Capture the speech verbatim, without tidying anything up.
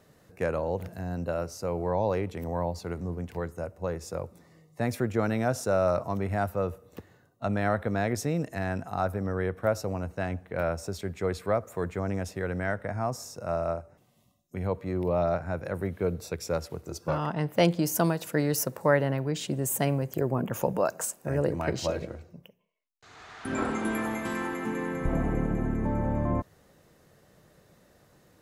get old, and uh, so we're all aging, and we're all sort of moving towards that place. So thanks for joining us. Uh, on behalf of America Magazine and Ave Maria Press, I want to thank uh, Sister Joyce Rupp for joining us here at America House. Uh, we hope you uh, have every good success with this book. Oh, and thank you so much for your support, and I wish you the same with your wonderful books. I really appreciate it. My pleasure.